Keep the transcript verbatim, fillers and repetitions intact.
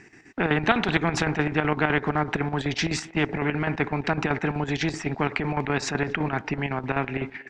Eh, intanto ti consente di dialogare con altri musicisti e probabilmente con tanti altri musicisti in qualche modo essere tu un attimino a dargli